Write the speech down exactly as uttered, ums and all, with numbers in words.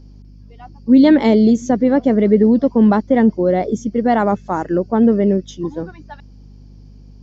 William Ellis sapeva che avrebbe dovuto combattere ancora e si preparava a farlo, quando venne ucciso.